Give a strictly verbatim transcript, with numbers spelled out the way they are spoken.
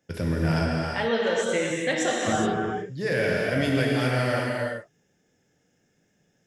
with them or not. I love those too. They're so fun. Yeah, I mean, like on our